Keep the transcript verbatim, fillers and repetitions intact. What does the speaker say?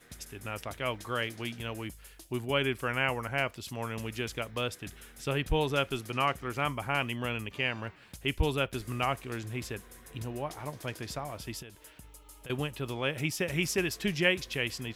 And I was like, oh great, we you know we've we've waited for an hour and a half this morning and we just got busted. So he pulls up his binoculars. I'm behind him running the camera. He pulls up his binoculars and he said, you know what, I don't think they saw us. He said they went to the left. He said he said it's two Jakes chasing these.